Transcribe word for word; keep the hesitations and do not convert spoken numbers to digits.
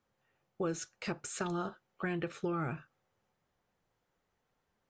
Was Capsella grandiflora.